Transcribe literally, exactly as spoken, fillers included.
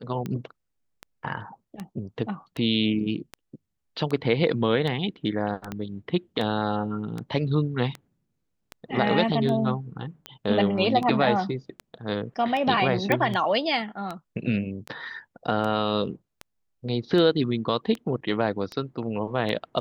Không, à Dạ. ừ, thực Ờ. thì trong cái thế hệ mới này ấy, thì là mình thích ờ, Thanh Hưng này. Bạn có biết À, Thanh Thanh Hưng Hưng. không? Đấy. Ừ, Mình nghĩ là những cái Thanh bài ờ suy ờ, có mấy những cái bài bài suy rất là nổi nha. Ờ. ừ. Ờ, ngày xưa thì mình có thích một cái bài của Sơn Tùng, nó bài